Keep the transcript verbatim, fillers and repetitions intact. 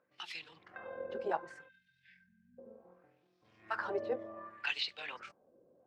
Aferin oğlum. Çok iyi yapmışsın. Bak Hamit'ciğim, kardeşlik böyle olur.